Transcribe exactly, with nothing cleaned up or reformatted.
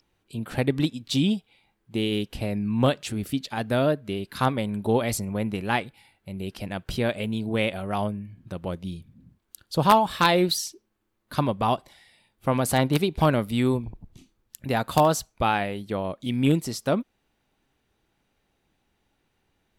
incredibly itchy. They can merge with each other. They come and go as and when they like, and they can appear anywhere around the body. So how hives come about? From a scientific point of view, they are caused by your immune system.